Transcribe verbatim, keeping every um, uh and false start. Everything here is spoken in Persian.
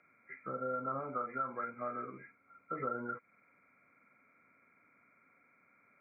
آره نه من راضیم با این حال روش. بذاریم